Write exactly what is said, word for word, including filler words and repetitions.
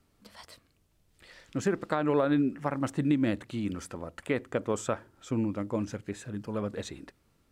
No Sirpa Kainuula, niin varmasti nimet kiinnostavat. Ketkä tuossa sunnuntain konsertissa niin tulevat esiin?